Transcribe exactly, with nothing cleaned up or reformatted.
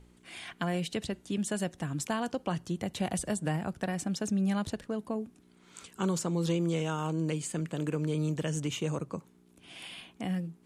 Ale ještě předtím se zeptám, stále to platí, ta ČSSD, o které jsem se zmínila před chvilkou? Ano, samozřejmě, já nejsem ten, kdo mění dres, když je horko.